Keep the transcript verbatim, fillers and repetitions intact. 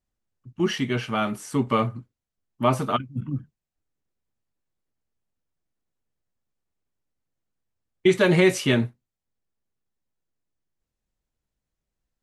Buschiger Schwanz, super. Was hat alles? Ist ein Häschen.